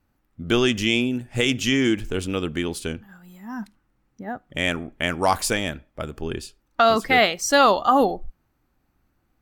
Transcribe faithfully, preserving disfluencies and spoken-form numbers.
Billie Jean, Hey Jude. There's another Beatles tune. Oh, yeah. Yep. And and Roxanne by the Police. Okay. So, oh.